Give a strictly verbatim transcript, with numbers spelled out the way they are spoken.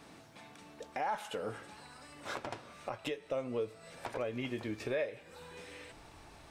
after I get done with what I need to do today.